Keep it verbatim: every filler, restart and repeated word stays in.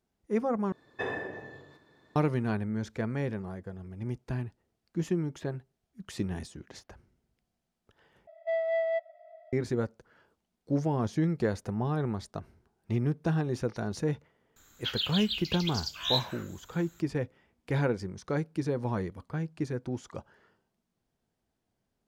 Ei varmaan harvinainen myöskään meidän aikanamme, nimittäin kysymyksen yksinäisyydestä. Siirsivät kuvaa synkeästä maailmasta, niin nyt tähän lisätään se, että kaikki tämä pahuus, kaikki se kärsimys, kaikki se vaiva, kaikki se tuska